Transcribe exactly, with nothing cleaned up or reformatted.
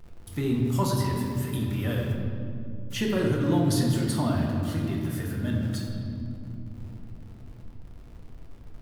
Being positive for E P O, Chippo had long since retired and pleaded the Fifth Amendment.